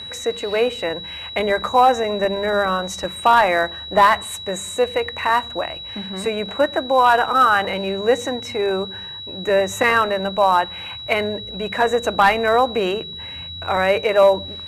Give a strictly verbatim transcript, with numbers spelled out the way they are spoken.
situation, and you're causing the neurons to fire that specific pathway. Mm-hmm. So you put the baud on and you listen to the sound in the baud, and because it's a binaural beat, all right, it'll